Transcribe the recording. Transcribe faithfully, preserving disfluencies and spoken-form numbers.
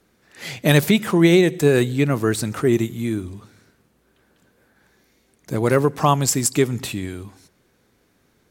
And if he created the universe and created you, that whatever promise he's given to you,